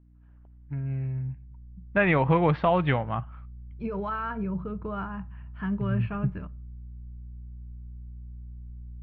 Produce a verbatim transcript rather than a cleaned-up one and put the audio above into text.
嗯，那你有喝过烧酒吗？有啊，有喝过啊，韩国的烧酒。